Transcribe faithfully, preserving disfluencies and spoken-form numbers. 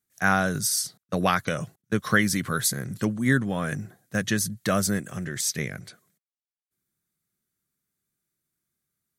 as the wacko, the crazy person, the weird one that just doesn't understand.